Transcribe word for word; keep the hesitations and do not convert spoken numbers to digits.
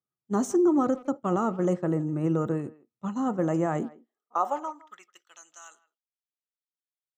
நசுங்க மறுத்த பலா விளைகளின் மேலொரு பலா விளையாய் அவளும் துடித்து கிடந்தாள்.